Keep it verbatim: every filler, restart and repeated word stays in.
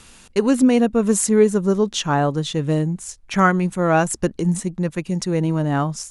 It was made up of a series of little childish events, charming for us but insignificant to anyone else.